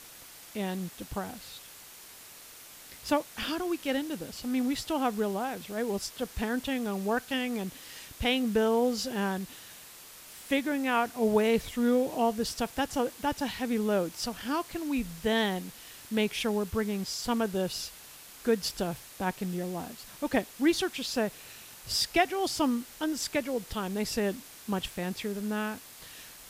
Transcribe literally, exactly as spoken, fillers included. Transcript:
and depressed. So how do we get into this? I mean, we still have real lives, right? We're still parenting and working and paying bills and figuring out a way through all this stuff. That's a that's a heavy load. So how can we then make sure we're bringing some of this good stuff back into your lives? Okay, researchers say schedule some unscheduled time. They say it much fancier than that.